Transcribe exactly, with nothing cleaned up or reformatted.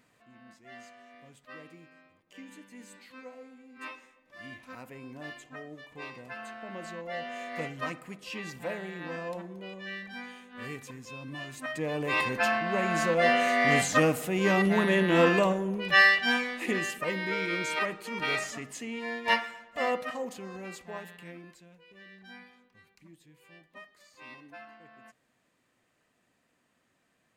Eames is most ready and cute at his trade, he having a toll called a tomazor, the like which is very well known. It is a most delicate razor, reserved for young women alone. His fame being spread through the city, a poulterer's wife came to him, both beautiful, buxom and pretty.